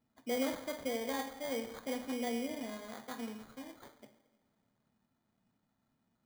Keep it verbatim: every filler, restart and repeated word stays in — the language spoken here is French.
Mais non, en fait, là, après, jusqu'à la fin de l'année, à part mon frère,